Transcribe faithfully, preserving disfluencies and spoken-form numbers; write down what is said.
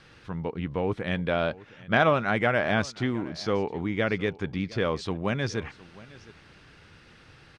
from bo- you both. And uh, Madeline, I got to ask too, so we got to get the details. So when is it?